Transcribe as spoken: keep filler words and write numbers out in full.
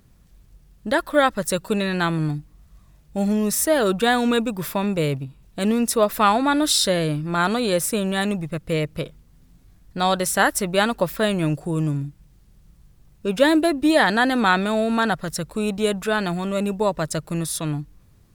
Da koro apataku ne nam no, ohunu sɛ odwan nwoma bi gu fam baabi. Ɛno nti wɔfa nwoma no hyɛe ma no yɛ sɛ nnwan no bi pɛpɛɛpɛ. Na wɔde saa tebea no kɔfa nnwankuo no mu. Odwan ba bi a na ne maame nwoma na pataku yi de adura ne ho no ani bɔɔ pataku no so no,